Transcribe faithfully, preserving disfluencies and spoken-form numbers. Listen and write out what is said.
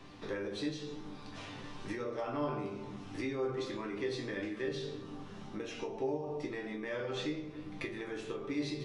εκπαίδευσης διοργανώνει δύο επιστημονικές ημερίδες με σκοπό την ενημέρωση και την ευαισθητοποίηση